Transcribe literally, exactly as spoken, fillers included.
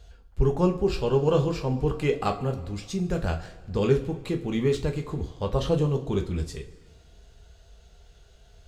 প্রকল্প সরবরাহ সম্পর্কে আপনার দুশ্চিন্তাটা দলের পক্ষে পরিবেশটাকে খুব হতাশাজনক করে তুলেছে।